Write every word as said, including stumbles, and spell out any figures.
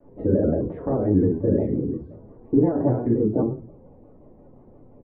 to them and try new things. You don't have to do something.